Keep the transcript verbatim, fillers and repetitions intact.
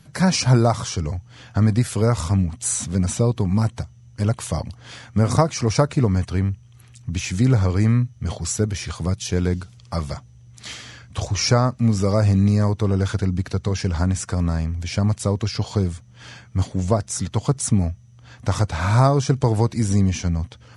קש הלך שלו, המדיף ריח חמוץ, ונסע אותו מטה, אל הכפר. מרחק שלושה קילומטרים, בשביל הרים מכוסה בשכבת שלג עבה. תחושה מוזרה הניעה אותו ללכת אל בקתתו של הנס קרניים, ושם מצא אותו שוכב, מחובץ לתוך עצמו, תחת הר של פרוות עיזים ישנות,